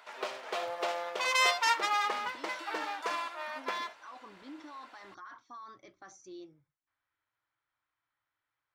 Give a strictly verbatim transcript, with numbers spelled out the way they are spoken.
Auch im Winter beim Radfahren etwas sehen.